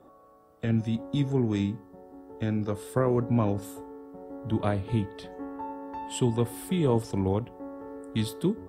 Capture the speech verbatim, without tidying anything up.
and the evil way and the froward mouth do I hate. So the fear of the Lord is to